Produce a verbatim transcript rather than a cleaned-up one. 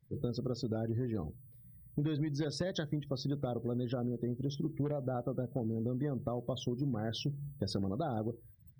importância para a cidade e região. Em dois mil e dezessete, a fim de facilitar o planejamento e a infraestrutura, a data da comenda ambiental passou de março, que é a Semana da Água,